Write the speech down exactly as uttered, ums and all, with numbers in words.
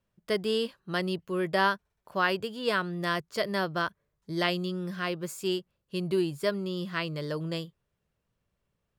ꯇꯗꯤ ꯃꯅꯤꯄꯨꯔꯗ ꯈ꯭ꯋꯥꯏꯗꯒꯤ ꯌꯥꯝꯅ ꯆꯠꯅꯕ ꯂꯥꯏꯅꯤꯡ ꯍꯥꯏꯕꯁꯤ ꯍꯤꯟꯗꯨꯏꯖꯝꯅꯤ ꯍꯥꯏꯅ ꯂꯧꯅꯩ꯫